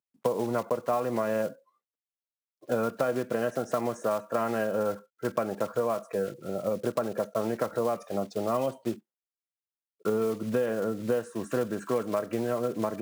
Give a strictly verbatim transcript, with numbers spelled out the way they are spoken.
na portalima je taj bio prenesen samo sa strane pripadnika hrvatske, pripadnika stanovnika hrvatske nacionalnosti, gde, gde su Srbi skroz marginalizovani